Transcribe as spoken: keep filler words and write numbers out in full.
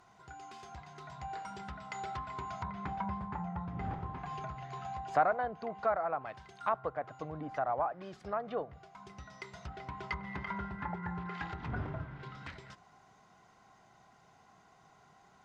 Saranan tukar alamat. Apa kata pengundi Sarawak di Semenanjung?